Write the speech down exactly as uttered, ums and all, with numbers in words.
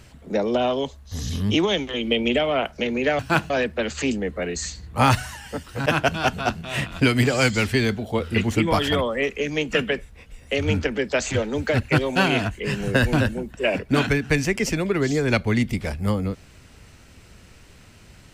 de al lado, uh-huh. y bueno, y me miraba, me miraba de perfil, me parece. Ah. Lo miraba de perfil, le puso, le puso el pájaro. Yo, es, es mi interpretación. Es mi interpretación, nunca quedó muy, eh, muy, muy, muy claro. No, pe- pensé que ese nombre venía de la política, no, no.